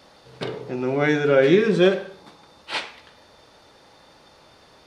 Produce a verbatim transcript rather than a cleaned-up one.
And the way that I use it